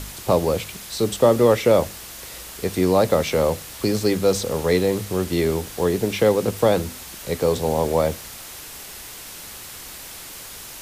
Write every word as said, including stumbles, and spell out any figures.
published, subscribe to our show. If you like our show, please leave us a rating, review, or even share with a friend. It goes a long way.